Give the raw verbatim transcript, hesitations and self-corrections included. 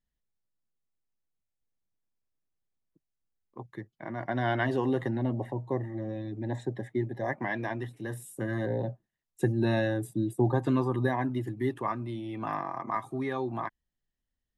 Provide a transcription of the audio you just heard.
اوكي، انا انا انا عايز اقول لك ان انا بفكر آه، بنفس التفكير بتاعك، مع ان عندي اختلاف آه، في ال- في ال- في وجهات النظر دي، عندي في البيت وعندي مع مع اخويا ومع